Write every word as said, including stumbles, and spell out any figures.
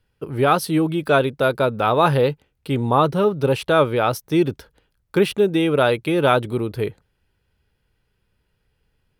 व्यासयोगिकारिता का दावा है कि माधव दृष्टा व्यासतीर्थ कृष्ण देव राय के राजगुरु थे।